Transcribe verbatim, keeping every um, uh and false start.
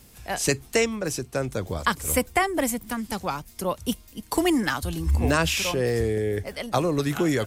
Settembre settantaquattro. Ah, settembre settantaquattro. E, e come è nato l'incontro? Nasce, allora lo dico io,